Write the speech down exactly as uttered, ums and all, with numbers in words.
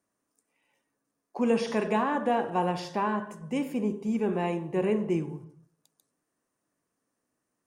Culla scargada va la stad definitivamein da rendiu.